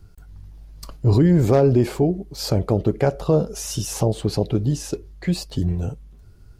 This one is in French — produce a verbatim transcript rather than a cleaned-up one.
Rue Val des Faux, cinquante-quatre, six cent soixante-dix Custines